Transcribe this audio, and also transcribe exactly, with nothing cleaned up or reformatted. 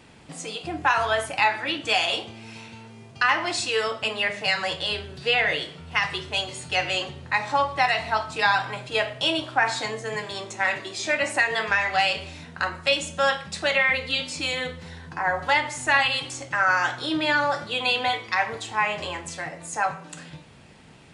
So you can follow us every day. I wish you and your family a very happy Thanksgiving. I hope that I've helped you out, and if you have any questions in the meantime, be sure to send them my way on Facebook, Twitter, YouTube, our website, uh, email, you name it, I will try and answer it. So